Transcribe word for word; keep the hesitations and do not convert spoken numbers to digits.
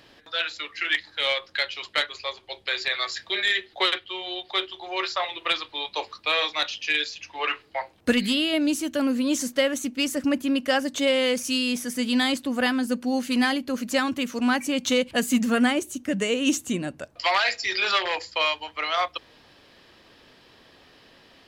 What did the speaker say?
Даже се очудих, а, така че успях да сляза под петдесет и една секунди, което, което говори само добре за подготовката, значи, че всичко върви по план. Преди емисията новини с тебе си писахме, ти ми каза, че си с единайсето време за полуфиналите. Официалната информация е, че си дванайсети. Къде е истината? дванайсети излиза в, в времената